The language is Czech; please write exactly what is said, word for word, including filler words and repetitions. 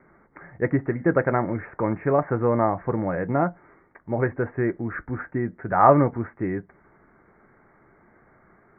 Jak jistě víte, tak nám už skončila sezóna Formule jedna. Mohli jste si už pustit, dávno pustit,